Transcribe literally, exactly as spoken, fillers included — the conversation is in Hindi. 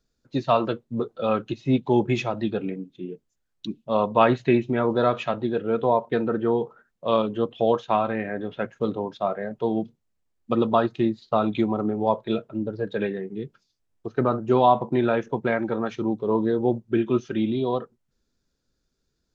पच्चीस साल तक ब- अ, किसी को भी शादी कर लेनी चाहिए। बाईस तेईस में अगर आप शादी कर रहे हो तो आपके अंदर जो अ, जो थॉट्स आ रहे हैं, जो सेक्सुअल थॉट्स आ रहे हैं, तो वो मतलब बाईस तेईस साल की उम्र में वो आपके अंदर से चले जाएंगे। उसके बाद जो आप अपनी लाइफ को प्लान करना शुरू करोगे वो बिल्कुल फ्रीली और